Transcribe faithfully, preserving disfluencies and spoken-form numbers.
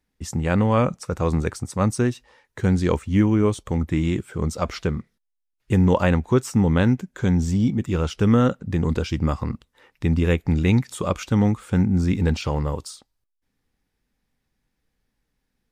nächsten Januar zweitausendsechsundzwanzig können Sie auf jurios punkt de für uns abstimmen. In nur einem kurzen Moment können Sie mit Ihrer Stimme den Unterschied machen. Den direkten Link zur Abstimmung finden Sie in den Shownotes.